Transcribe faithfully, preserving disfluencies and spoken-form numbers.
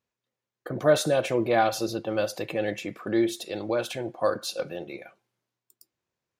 Compressed natural gas is a domestic energy produced in western parts of India.